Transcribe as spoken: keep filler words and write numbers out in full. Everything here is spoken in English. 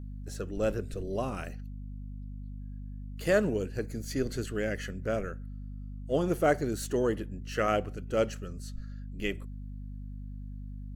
as had led him to lie. Kenwood had concealed his reaction better. Only the fact that his story didn't jibe with the Dutchman's gave